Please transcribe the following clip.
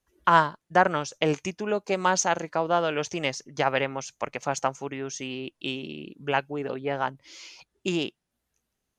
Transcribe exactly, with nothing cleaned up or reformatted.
a darnos el título que más ha recaudado en los cines, ya veremos porque Fast and Furious y, y Black Widow llegan, y